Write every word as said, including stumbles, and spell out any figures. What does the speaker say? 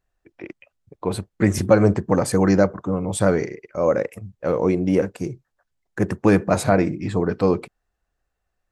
eh, cosa, principalmente por la seguridad, porque uno no sabe ahora, en- hoy en día, qué, qué te puede pasar y, y sobre todo